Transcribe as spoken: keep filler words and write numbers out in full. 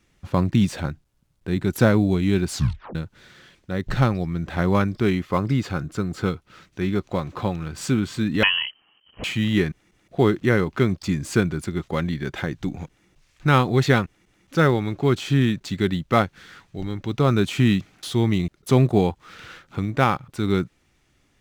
房地产的一个债务违约的事呢，来看我们台湾对于房地产政策的一个管控呢，是不是要趋严，或要有更谨慎的这个管理的态度？那我想，在我们过去几个礼拜，我们不断的去说明中国恒大这个